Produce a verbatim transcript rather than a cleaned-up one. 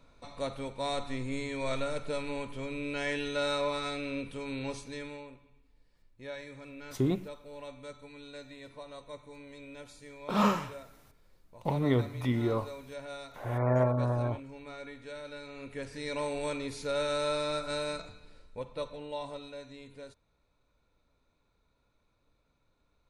حق تقاته ولا تموتن إلا وأنتم مسلمون يا أيها الناس اتقوا ربكم الذي خلقكم من نفس واحدة وخلق منها زوجها وبث منهما رجالا كثيرا ونساء واتقوا الله الذي تسألون